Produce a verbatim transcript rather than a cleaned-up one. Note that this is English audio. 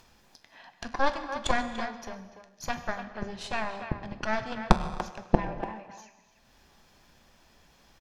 According to John Milton, saffron is a cherub and a guardian plant of paradise.